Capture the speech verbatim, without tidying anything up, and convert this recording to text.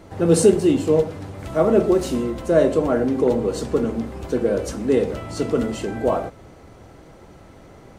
那么甚至于说，台湾的国旗在中华人民共和国是不能这个陈列的，是不能悬挂的。